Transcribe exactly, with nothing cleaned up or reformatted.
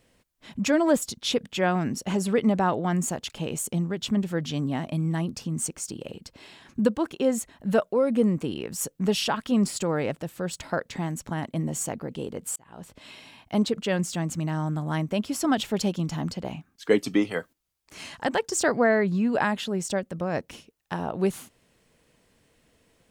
Journalist Chip Jones has written about one such case in Richmond, Virginia in nineteen sixty-eight. The book is The Organ Thieves, the shocking story of the first heart transplant in the segregated South. And Chip Jones joins me now on the line. Thank you so much for taking time today. It's great to be here. I'd like to start where you actually start the book, uh, with